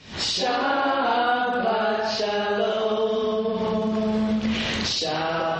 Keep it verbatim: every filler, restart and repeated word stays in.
Shabbat Shalom. Shabbat